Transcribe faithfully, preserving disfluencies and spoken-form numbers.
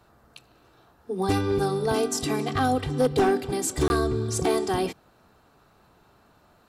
When the lights turn out, the darkness comes, and I